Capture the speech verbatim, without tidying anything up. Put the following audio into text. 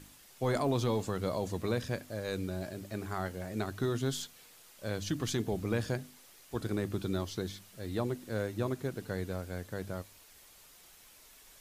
hoor je alles over, uh, over beleggen en, uh, en, en, haar, uh, en haar cursus. Uh, super simpel beleggen. porterenee punt n l slash Janneke. Daar kan je daar, uh, kan je daar